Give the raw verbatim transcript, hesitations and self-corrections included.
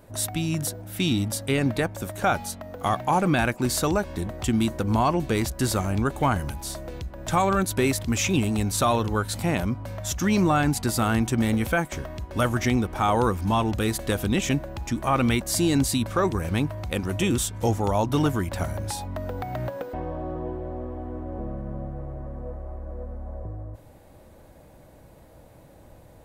Speeds, feeds, and depth of cuts are automatically selected to meet the model-based design requirements. Tolerance-based machining in SOLIDWORKS C A M streamlines design to manufacture, leveraging the power of model-based definition to automate C N C programming and reduce overall delivery times.